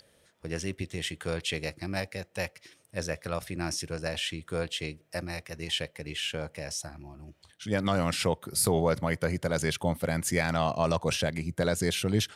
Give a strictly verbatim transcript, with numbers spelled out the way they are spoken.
hogy az építési költségek emelkedtek, ezekkel a finanszírozási költség emelkedésekkel is kell számolnunk. És ugye nagyon sok szó volt ma itt a hitelezés konferencián a, a lakossági hitelezésről is.